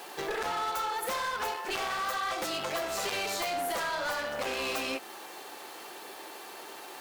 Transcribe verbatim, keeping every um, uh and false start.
розовых пряников, шишек золотых.